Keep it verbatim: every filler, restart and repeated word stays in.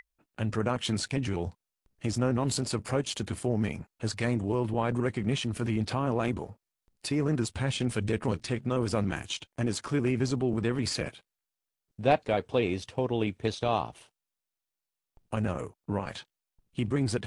and production schedule. His no-nonsense approach to performing has gained worldwide recognition for the entire label. Till Lindeman's passion for Detroit techno is unmatched and is clearly visible with every set. That guy plays totally pissed off. I know, right? He brings it.